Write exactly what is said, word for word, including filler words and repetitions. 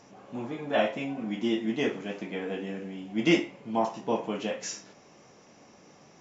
moving back I think we did we did a project together didn't we we did multiple projects